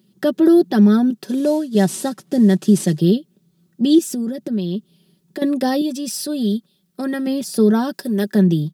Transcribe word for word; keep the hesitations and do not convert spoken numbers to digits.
कपिड़ो तमामु थुल्हो या सख़्तु न थी सघे। ॿी सूरत में कनगाईअ जी सुई उन में सोराख़ न कंदी।